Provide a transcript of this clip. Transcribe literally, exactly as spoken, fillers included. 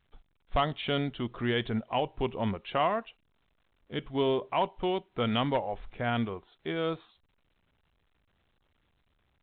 function to create an output on the chart. It will output the number of candles is